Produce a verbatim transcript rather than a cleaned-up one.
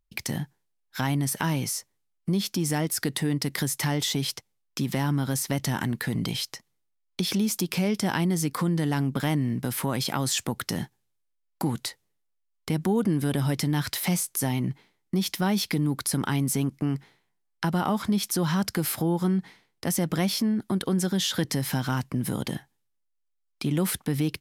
reines Eis, nicht die salzgetönte Kristallschicht, die wärmeres Wetter ankündigt. Ich ließ die Kälte eine Sekunde lang brennen, bevor ich ausspuckte. Gut. Der Boden würde heute Nacht fest sein, nicht weich genug zum Einsinken, aber auch nicht so hart gefroren, dass er brechen und unsere Schritte verraten würde. Die Luft bewegte